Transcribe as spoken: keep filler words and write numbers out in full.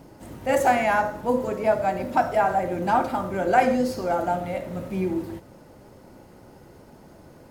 သက်ဆိုင်ရာပုဂ္ဂိုလ်တယောက်ကနေဖတ်ပြလိုက်လို့နောက်ထောင်ပြီးတော့လိုက်ယူဆိုတာလောက်နဲ့မပြီးဘူး